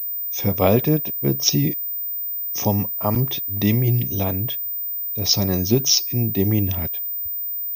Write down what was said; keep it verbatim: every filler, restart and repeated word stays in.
Verwaltet wird sie vom Amt Demmin-Land, das seinen Sitz in Demmin hat.